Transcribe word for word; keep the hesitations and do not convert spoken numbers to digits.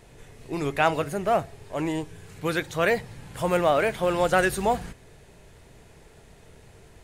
उनीहरु काम गर्दैछ नि त अनि प्रोजेक्ट छ रे ठमेलमा हो रे ठमेलमा जाँदैछु म